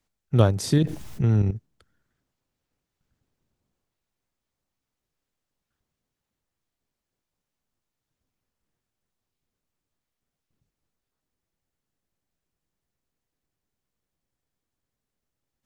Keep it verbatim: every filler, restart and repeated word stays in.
暖气，嗯，